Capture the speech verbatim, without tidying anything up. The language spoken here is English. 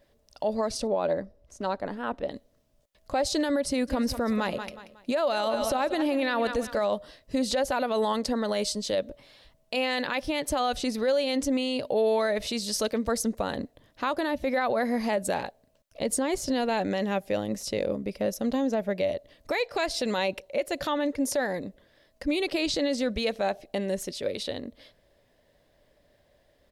a horse to water. It's not going to happen. Question number two comes from Mike. Yo, El, so I've been hanging out with this girl who's just out of a long-term relationship, and I can't tell if she's really into me or if she's just looking for some fun. How can I figure out where her head's at? It's nice to know that men have feelings too, because sometimes I forget. Great question, Mike. It's a common concern. Communication is your B F F in this situation.